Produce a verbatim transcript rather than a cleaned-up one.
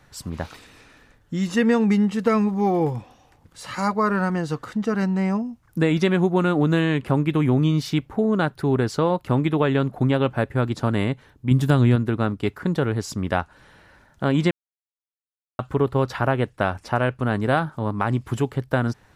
있습니다. 이재명 민주당 후보 사과를 하면서 큰절했네요. 네, 이재명 후보는 오늘 경기도 용인시 포은아트홀에서 경기도 관련 공약을 발표하기 전에 민주당 의원들과 함께 큰절을 했습니다. 어, 이재명 앞으로 더 잘하겠다, 잘할 뿐 아니라 어, 많이 부족했다는